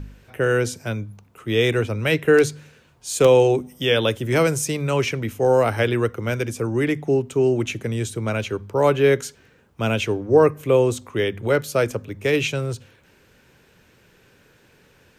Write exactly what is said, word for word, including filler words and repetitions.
and creators and makers. So yeah, like if you haven't seen Notion before, I highly recommend it. It's a really cool tool which you can use to manage your projects, manage your workflows, create websites, applications.